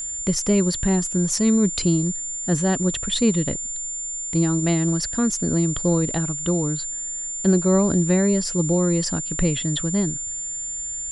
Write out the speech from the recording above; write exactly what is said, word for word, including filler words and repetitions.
This day was passed in the same routine as that which preceded it. The young man was constantly employed out of doors, and the girl in various laborious occupations within.